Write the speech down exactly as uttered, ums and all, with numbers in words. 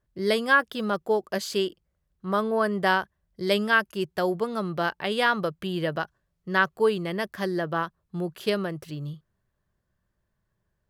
ꯂꯩꯉꯥꯛꯀꯤ ꯃꯀꯣꯛ ꯑꯁꯤ ꯃꯉꯣꯟꯗ ꯂꯩꯉꯥꯛꯀꯤ ꯇꯧꯕ ꯉꯝꯕ ꯑꯌꯥꯝꯕ ꯄꯤꯔꯕ ꯅꯥꯀꯣꯏꯅꯅ ꯈꯜꯂꯕ ꯃꯨꯈ꯭ꯌ ꯃꯟꯇ꯭ꯔꯤꯅꯤ꯫